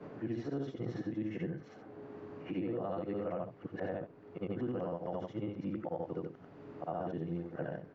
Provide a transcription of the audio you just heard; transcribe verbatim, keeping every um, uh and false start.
research institutions here are able to tap into the opportunity of the, uh, the new plan.